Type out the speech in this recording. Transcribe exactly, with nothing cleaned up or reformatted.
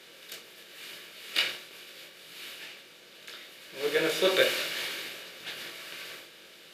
We're going to flip it.